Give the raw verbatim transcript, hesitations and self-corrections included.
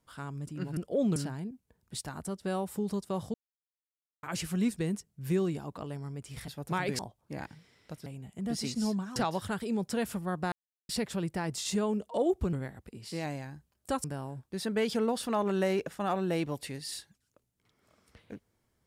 gaan met iemand mm-hmm. onder zijn. Bestaat dat wel? Voelt dat wel goed? Maar als je verliefd bent, wil je ook alleen maar met die gek. Maar ik al. Ja, dat lenen. En dat Precies. is normaal. Ik zou wel graag iemand treffen waarbij seksualiteit zo'n open werp is. Ja, ja. Dat wel. Dus een beetje los van alle, le- van alle labeltjes.